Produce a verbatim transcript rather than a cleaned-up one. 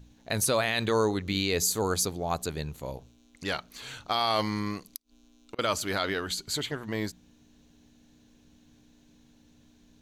And so Andor would be a source of lots of info. Yeah. Um, what else do we have here? We're searching for memes.